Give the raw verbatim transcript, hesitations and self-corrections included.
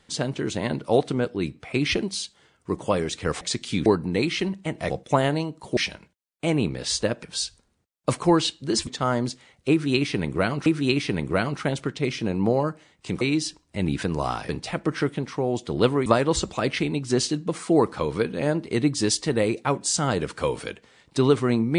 centers and ultimately patients requires careful execution, coordination, and excellent planning. Caution any missteps. Of course, this times aviation and ground aviation and ground transportation and more can phase and even live. And temperature controls, delivery, vital supply chain existed before COVID, and it exists today outside of COVID, delivering